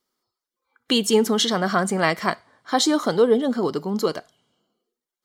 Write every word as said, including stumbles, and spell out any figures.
毕竟从市场的行情来看，还是有很多人认可我的工作的。